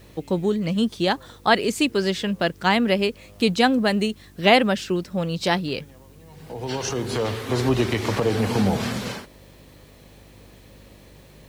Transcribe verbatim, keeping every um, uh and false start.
वो कबूल नहीं किया और इसी पोजीशन पर कायम रहे कि जंग बंदी गैर मशरूत होनी चाहिए।